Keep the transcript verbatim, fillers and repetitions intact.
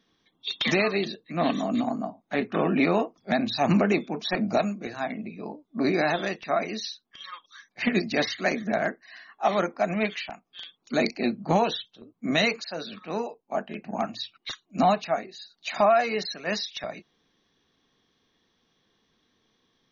There is, no, no, no, no. I told you, when somebody puts a gun behind you, do you have a choice? No. It is just like that. Our conviction, like a ghost, makes us do what it wants. No choice. Choiceless choice.